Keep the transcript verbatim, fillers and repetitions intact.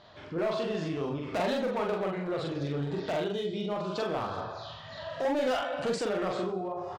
Velocity zero होगी। पहले तो point of contact velocity zero नहीं थी, पहले तो वी नॉट तो चल रहा था, ओमेगा फिर से लगना शुरू हुआ।